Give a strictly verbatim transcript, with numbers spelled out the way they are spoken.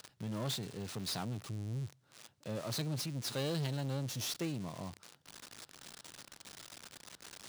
men også øh, for den samlede kommune. Øh, og så kan man sige, at den tredje handler noget om systemer og